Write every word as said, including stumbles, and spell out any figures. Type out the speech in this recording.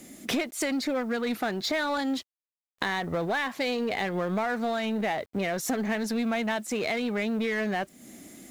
gets into a really fun challenge, and we're laughing and we're marveling that, you know, sometimes we might not see any reindeer, and that's